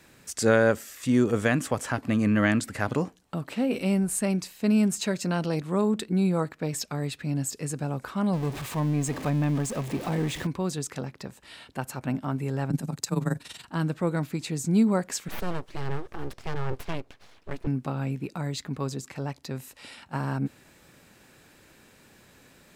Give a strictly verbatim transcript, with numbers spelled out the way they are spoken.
Just a few events, what's happening in and around the capital. OK, in Saint Finian's Church in Adelaide Road, New York-based Irish pianist Isabel O'Connell will perform music by members of the Irish Composers Collective. That's happening on the eleventh of October. And the programme features new works for solo piano and piano on tape, written by the Irish Composers Collective. Um,